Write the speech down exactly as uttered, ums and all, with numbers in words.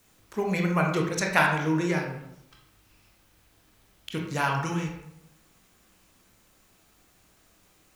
พรุ่งนี้เป็นวันหยุดราชการรู้หรือยังหยุดยาวด้วย